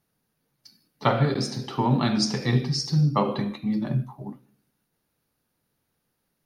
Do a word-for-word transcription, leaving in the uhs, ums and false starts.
Daher ist der Turm eines der ältesten Baudenkmäler in Polen.